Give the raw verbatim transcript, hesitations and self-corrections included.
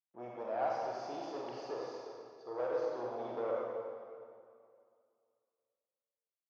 We've been asked to cease and desist, so let us do neither